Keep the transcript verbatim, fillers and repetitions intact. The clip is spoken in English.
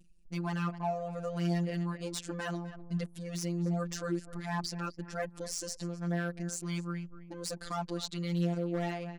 They went out all over the land and were instrumental in diffusing more truth perhaps about the dreadful system of American slavery than was accomplished in any other way.